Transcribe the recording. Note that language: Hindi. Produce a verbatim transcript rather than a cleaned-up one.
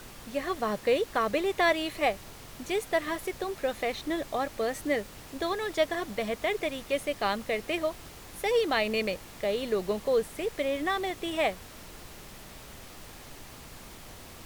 यह वाकई काबिल-ए-तारीफ है। जिस तरह से तुम प्रोफेशनल और पर्सनल दोनों जगह बेहतर तरीके से काम करते हो, सही मायने में कई लोगों को उससे प्रेरणा मिलती है।